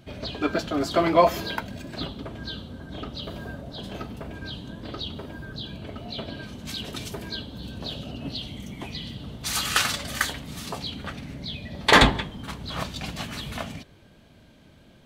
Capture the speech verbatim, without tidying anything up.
The piston is coming off.